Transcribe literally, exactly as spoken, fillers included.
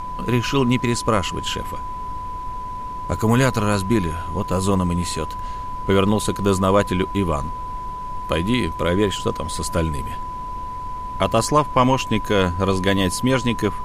Решил не переспрашивать шефа. «Аккумулятор разбили, вот озоном и несет», — повернулся к дознавателю Иван. «Пойди проверь, что там с остальными». Отослав помощника разгонять смежников,